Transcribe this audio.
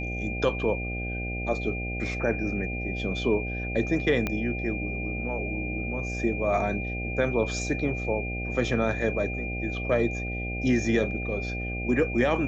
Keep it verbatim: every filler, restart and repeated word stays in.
a doctor has to prescribe this medication. So I think here in the U K we we more we more safer, and in terms of seeking for professional help, I think it's quite easier because we don't we have